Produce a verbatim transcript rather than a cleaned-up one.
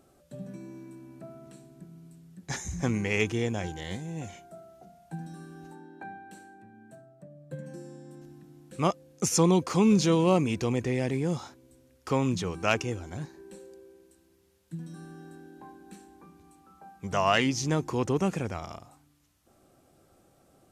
めげないね。ま、その根性は認めてやるよ。根性だけはな。大事なことだからだ。